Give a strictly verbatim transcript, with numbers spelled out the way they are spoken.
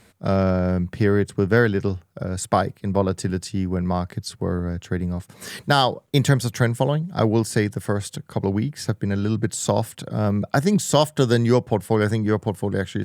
um, periods with very little uh, spike in volatility when markets were uh, trading off. Now, in terms of trend following, I will say the first couple of weeks have been a little bit soft. Um, I think softer than your portfolio. I think your portfolio actually